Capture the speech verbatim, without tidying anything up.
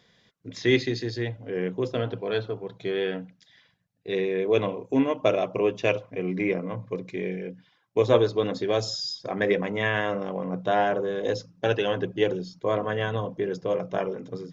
Sí, sí, sí, sí, eh, justamente por eso, porque, eh, bueno, uno para aprovechar el día, ¿no? Porque vos sabes, bueno, si vas a media mañana o en la tarde, es prácticamente pierdes toda la mañana o pierdes toda la tarde, entonces